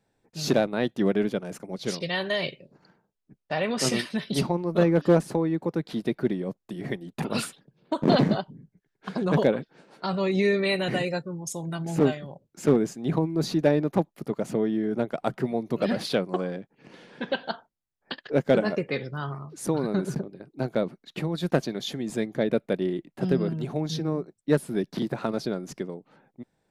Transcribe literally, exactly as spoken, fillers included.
知らないって言われるじゃないですか、もちろん。知らないよ。誰も知らないよ。日本の大学はそういうこと聞いてくるよっていうふうに言ってます。あの、だから、あの有名な大学もそんな問題を。そうです。日本の私大のトップとかそういうなんか悪問とか出しちゃうので。だから、ふざけてるな。そうなんですよね。なんか教授たちの趣味全開だったり、例えば日本史のやつで聞いた話なんですけど、